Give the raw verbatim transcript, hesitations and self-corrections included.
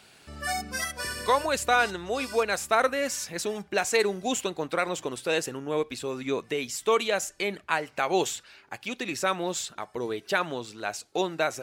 ¿Cómo están? Muy buenas tardes. Es un placer, un gusto encontrarnos con ustedes en un nuevo episodio de Historias en Altavoz. Aquí utilizamos, aprovechamos las ondas